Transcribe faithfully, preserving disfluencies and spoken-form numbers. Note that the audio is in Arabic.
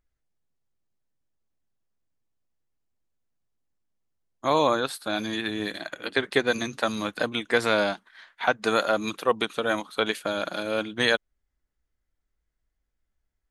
اه يا اسطى يعني، غير كده ان انت لما تقابل كذا حد بقى متربي بطريقه مختلفه، آه، البيئه